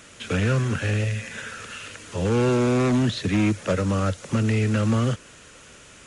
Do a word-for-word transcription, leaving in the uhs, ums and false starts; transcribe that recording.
स्वयं है। ओम श्री परमात्मने नमः।